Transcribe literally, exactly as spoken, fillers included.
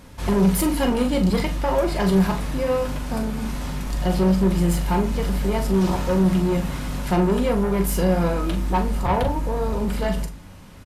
Gibt es denn Familie direkt bei euch? Also habt ihr, ähm, also nicht nur dieses familiäre Flair, sondern auch irgendwie Familie, wo jetzt äh, Mann, Frau äh, und vielleicht